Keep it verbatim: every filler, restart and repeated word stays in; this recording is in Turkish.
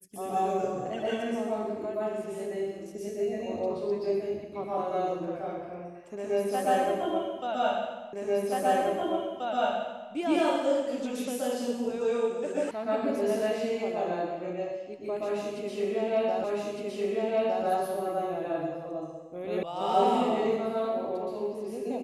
Anladım. Evet, zorluklar dizide, dizide olacak patlardı kanka. Televizyon var. Televizyon var. Bir anda küçücük saçlı buluyor. Kanka mesela şey yaparlar böyle ilk başta çeviriyorlar, başta çeviriyorlar, daha sonradan verirler falan. Böyle bir falan ortalık dizide